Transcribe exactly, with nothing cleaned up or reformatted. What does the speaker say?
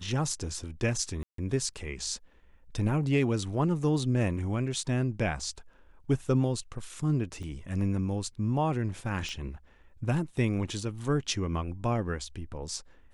justice of destiny in this case, Thénardier was one of those men who understand best, with the most profundity and in the most modern fashion, that thing which is a virtue among barbarous peoples,